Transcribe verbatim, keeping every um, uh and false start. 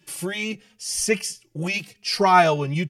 free six-week trial when you